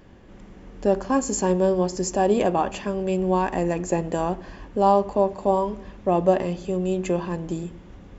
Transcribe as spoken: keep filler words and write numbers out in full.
the class assignment was to study about Chan Meng Wah Alexander Lau Kuo Kwong Robert and Hilmi Johandi